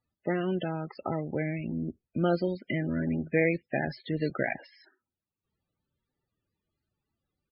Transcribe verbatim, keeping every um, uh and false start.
Brown dogs are wearing muzzles and running very fast through the grass.